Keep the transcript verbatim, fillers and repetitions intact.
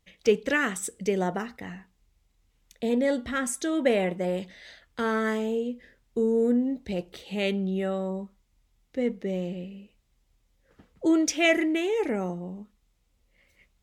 detrás de la vaca. En el pasto verde hay un pequeño bebé, un ternero.